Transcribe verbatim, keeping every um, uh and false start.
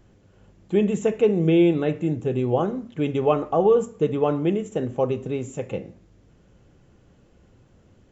twenty-second May nineteen thirty-one, twenty-one hours, thirty-one minutes and forty-three seconds.